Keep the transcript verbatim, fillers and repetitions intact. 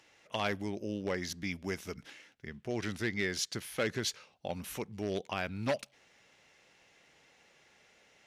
I will always be with them. The important thing is to focus on football. I am not